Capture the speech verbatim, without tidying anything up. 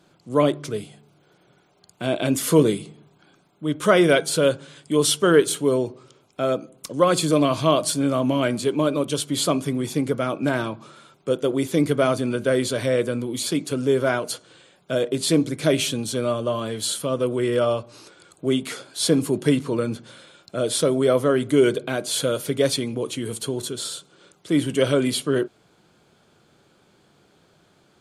rightly uh, and fully. We pray that uh, your spirits will uh, write it on our hearts and in our minds. It might not just be something we think about now, but that we think about in the days ahead, and that we seek to live out uh, its implications in our lives. Father, we are weak, sinful people, and uh, so we are very good at uh, forgetting what you have taught us. Please, with your Holy Spirit,